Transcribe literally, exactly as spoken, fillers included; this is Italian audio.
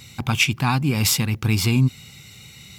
capacità di essere presenti